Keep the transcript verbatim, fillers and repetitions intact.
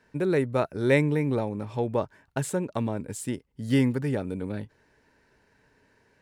ꯗ ꯂꯩꯕ ꯂꯦꯡ-ꯂꯦꯡ ꯂꯥꯎꯅ ꯍꯧꯕ ꯑꯁꯪ-ꯑꯃꯥꯟ ꯑꯁꯤ ꯌꯦꯡꯕꯗ ꯌꯥꯝꯅ ꯅꯨꯡꯉꯥꯏ꯫